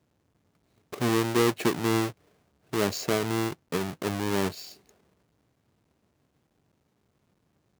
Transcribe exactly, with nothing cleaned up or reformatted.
Coriander Chutney, Lasagne and Omurice